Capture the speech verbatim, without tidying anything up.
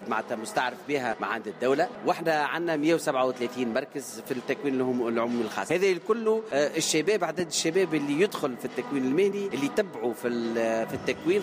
معناتها مستعرف بها مع عند الدولة، واحنا عندنا مئة وسبعة وثلاثين مركز في التكوين العمومي الخاص. هذا كله الشباب، عدد الشباب اللي يدخل في التكوين المهني اللي يتبعوا في في التكوين